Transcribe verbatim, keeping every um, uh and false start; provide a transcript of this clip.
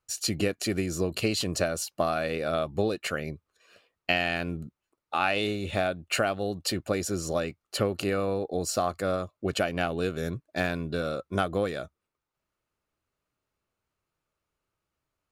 to get to these location tests by uh, bullet train. And I had traveled to places like Tokyo, Osaka, which I now live in, and uh, Nagoya.